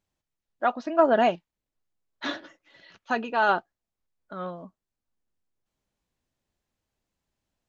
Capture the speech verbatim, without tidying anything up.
라고 생각을 해. 자기가, 어,